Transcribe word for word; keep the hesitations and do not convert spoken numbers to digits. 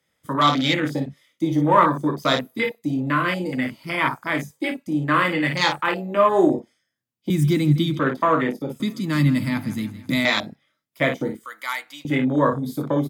For Robbie Anderson, D J Moore on the flip side, fifty-nine and a half. Guys, fifty-nine and a half. I know he's getting deeper targets, but fifty-nine and a half is a bad catch rate for a guy, D J Moore, who's supposed